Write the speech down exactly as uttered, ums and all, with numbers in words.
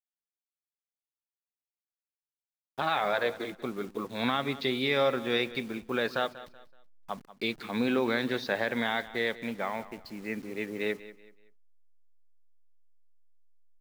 हाँ, अरे बिल्कुल बिल्कुल होना भी चाहिए। और जो है कि बिल्कुल ऐसा, अब एक हम ही लोग हैं जो शहर में आके अपनी गांव की चीजें धीरे धीरे।